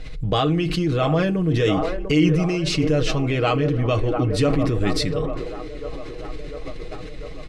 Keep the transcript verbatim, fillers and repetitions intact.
বাল্মীকির রামায়ণ অনুযায়ী এই দিনেই সীতার সঙ্গে রামের বিবাহ উদযাপিত হয়েছিল।